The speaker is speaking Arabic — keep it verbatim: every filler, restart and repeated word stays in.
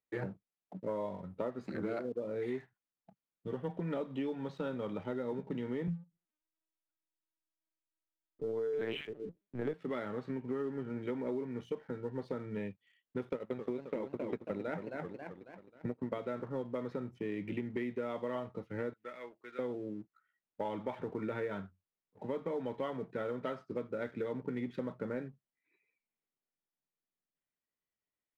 اه انت عارف اسكندريه لا. بقى ايه، نروح ممكن نقضي يوم مثلا ولا حاجه، او ممكن يومين ماشي. ونلف بقى. يعني مثلا ممكن نروح يوم من اليوم اوله من الصبح، نروح مثلا نفطر ألبان سويسرا او كتب الفلاح. ممكن بعدها نروح نقعد بقى مثلا في جليم باي، ده عباره عن كافيهات بقى وكده و... وعلى البحر كلها يعني، كافيهات بقى ومطاعم وبتاع. لو انت عايز تتغدى اكل بقى ممكن نجيب سمك كمان.